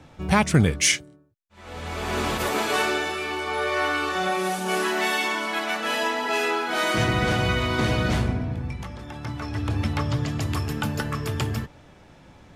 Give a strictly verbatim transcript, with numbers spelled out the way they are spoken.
Patronage.